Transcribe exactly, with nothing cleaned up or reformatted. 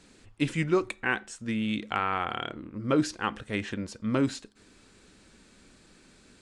If you look at the uh, most applications, most